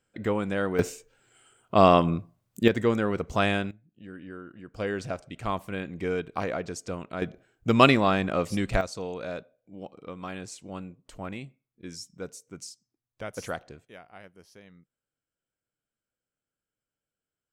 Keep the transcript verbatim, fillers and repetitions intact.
go in there with, um, you have to go in there with a plan. Your your your players have to be confident and good. I, I just don't. I the money line of Newcastle at one, uh, minus one twenty is that's that's that's attractive. Yeah, I have the same.